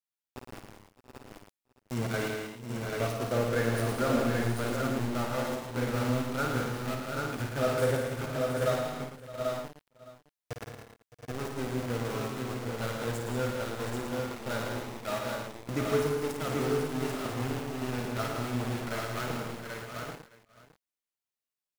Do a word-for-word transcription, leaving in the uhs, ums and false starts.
Aí, o pastor estava pregando sobre a mulher, ele estava pregando aquela pregação, aquela pregação. E depois eu fiquei sabendo que